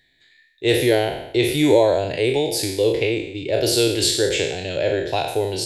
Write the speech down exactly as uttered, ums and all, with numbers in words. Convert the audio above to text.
If you're if you are unable to locate the episode description, I know every platform is